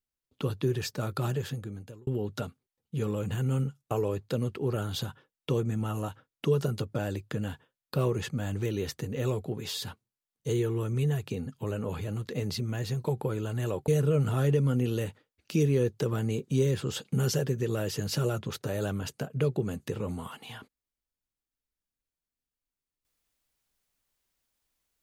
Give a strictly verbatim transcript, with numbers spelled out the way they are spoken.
tuhatyhdeksänsataakahdeksankymmentäluvulta, jolloin hän on aloittanut uransa toimimalla tuotantopäällikkönä Kaurismäen veljesten elokuvissa, ja jolloin minäkin olen ohjannut ensimmäisen kokoillan elokuvan. Kerron Heidemanille kirjoittavani Jeesus Nasaretilaisen salatusta elämästä dokumenttiromaania.